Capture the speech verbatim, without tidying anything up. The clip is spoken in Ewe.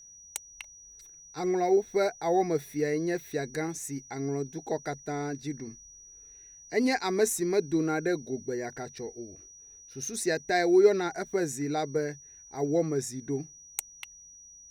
Aŋlɔawo ƒe awɔmefiae nye fiagã si aŋlɔ dukɔ katã dzi ɖum. Enye ame si medona ɖe go gbeyakatsɔ o. Susu sia tae woyɔna eƒe zi la be awɔmezi ɖo.